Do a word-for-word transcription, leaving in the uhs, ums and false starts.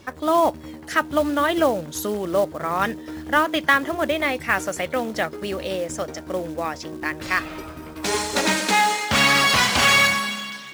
รักโลกขับลมน้อยลงสู้โลกร้อนรอติดตามทั้งหมดได้ในข่าวสดสายตรงจาก วี โอ เอ สดจากกรุงวอชิงตันค่ะ